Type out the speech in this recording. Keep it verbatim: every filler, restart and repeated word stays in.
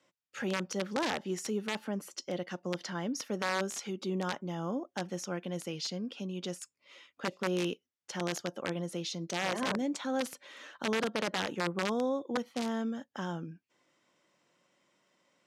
Preemptive Love. You so you've referenced it a couple of times. For those who do not know of this organization, can you just quickly tell us what the organization does, yeah. and then tell us a little bit about your role with them? Um,